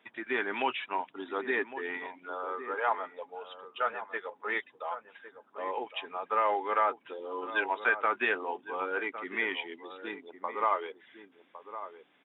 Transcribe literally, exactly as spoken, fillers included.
Ti del je močno prizadeti in uh, verjamem, da bo s končanjem tega projekta uh, občina Dravograd uh, oziroma vsaj ta del ob uh, reki Meži, Mislinji pa Dravi